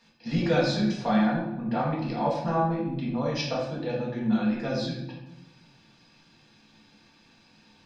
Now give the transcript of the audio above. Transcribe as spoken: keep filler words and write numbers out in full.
Liga Süd feiern und damit die Aufnahme in die neue Staffel der Regionalliga Süd.